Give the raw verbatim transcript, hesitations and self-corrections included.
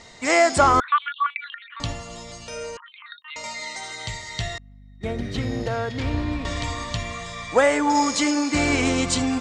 乐章。年轻的你，为无尽的情。